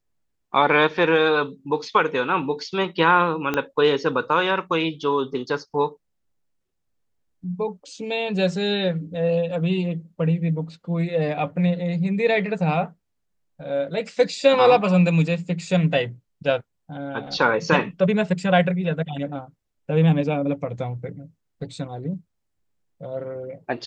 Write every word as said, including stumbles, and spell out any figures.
और फिर बुक्स पढ़ते हो ना, बुक्स में क्या मतलब, कोई ऐसे बताओ यार, कोई जो दिलचस्प हो। बुक्स में जैसे अ, अभी एक पढ़ी थी बुक्स, कोई अ, अपने अ, हिंदी राइटर था। लाइक फिक्शन वाला हाँ। पसंद है मुझे, फिक्शन टाइप ज्यादा। अ, अच्छा, ऐसा है। तब तभी मैं फिक्शन राइटर की ज्यादा कहानी, हाँ, तभी मैं हमेशा मतलब पढ़ता हूँ फिक्शन वाली। और